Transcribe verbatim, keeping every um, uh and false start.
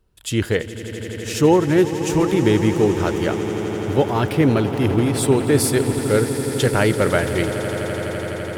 چیخے۔ شور نے چھوٹی بیبی کو اٹھا دیا۔ وہ آنکھیں ملتی ہوئی سوتے سے اٹھ کر چٹائی پر بیٹھ گئی۔